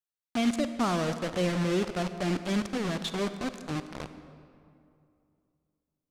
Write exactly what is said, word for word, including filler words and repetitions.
Hence it follows that they are made by some intellectual substances.